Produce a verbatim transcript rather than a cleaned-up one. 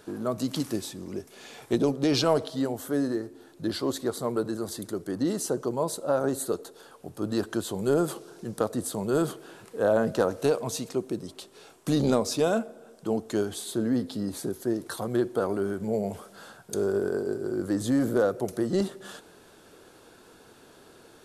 l'Antiquité, si vous voulez. Et donc des gens qui ont fait des, des choses qui ressemblent à des encyclopédies, ça commence à Aristote. On peut dire que son œuvre, une partie de son œuvre, a un caractère encyclopédique. Pline l'Ancien, donc euh, celui qui s'est fait cramer par le mont euh, Vésuve à Pompéi,